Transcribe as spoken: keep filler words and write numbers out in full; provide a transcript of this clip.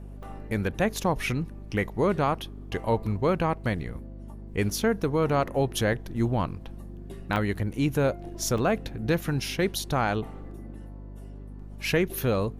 In the text option, click Word Art to open Word Art menu. Insert the Word Art object you want. Now you can either select different shape style, shape fill,